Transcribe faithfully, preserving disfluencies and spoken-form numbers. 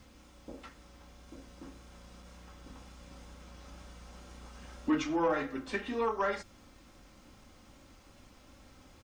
which were a particular race